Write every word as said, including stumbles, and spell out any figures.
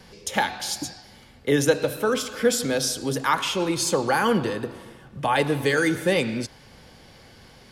text is that the first Christmas was actually surrounded by the very things